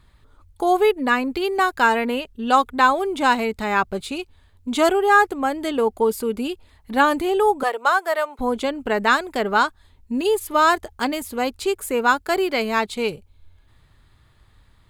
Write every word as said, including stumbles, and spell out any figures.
Covid નાઇન્ટીનના કારણે lockdown જાહેર થયા પછી જરૂરિયાતમંદ લોકો સુધી રાંધેલું ગરમાગરમ ભોજન પ્રદાન કરવા નિઃસ્વાર્થ અને સ્વૈચ્છિક સેવા કરી રહ્યા છે.